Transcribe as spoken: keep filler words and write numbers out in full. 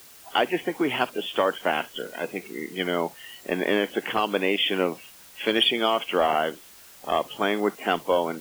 I just think we have to start faster. I think, you know, and, and it's a combination of finishing off drives, uh, playing with tempo and